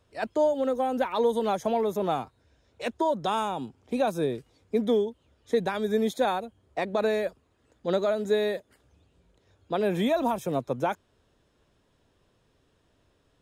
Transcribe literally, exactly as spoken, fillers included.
এত মনে করেন যে আলোচনা সমালোচনা, এত দাম, ঠিক আছে, কিন্তু সেই দামি জিনিসটার একবারে মনে করেন যে মানে রিয়েল ভার্সন, অর্থাৎ যা